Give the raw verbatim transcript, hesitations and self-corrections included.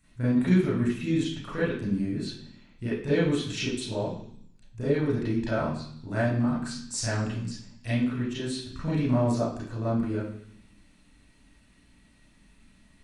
Vancouver refused to credit the news, yet there was the ship's log. There were the details, landmarks, soundings, anchorages twenty miles up the Columbia.